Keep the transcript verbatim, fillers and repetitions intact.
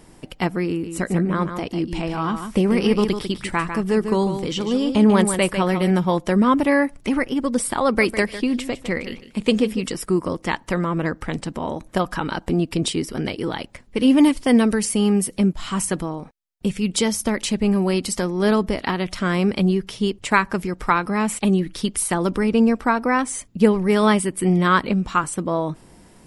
like every certain, certain amount, amount that you pay, pay off, they were they able, able to keep track, track of their goal visually. visually. And once, once they, they colored in the whole thermometer, they were able to celebrate their, their huge victory. victory. I think if you just Google debt thermometer printable, they'll come up and you can choose one that you like. But even if the number seems impossible, if you just start chipping away just a little bit at a time and you keep track of your progress and you keep celebrating your progress, you'll realize it's not impossible.